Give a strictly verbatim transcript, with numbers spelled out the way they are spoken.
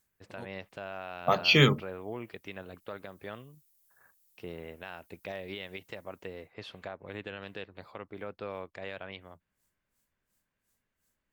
También está Acheo. Red Bull, que tiene al actual campeón, que nada, te cae bien, ¿viste? Aparte es un capo, es literalmente el mejor piloto que hay ahora mismo.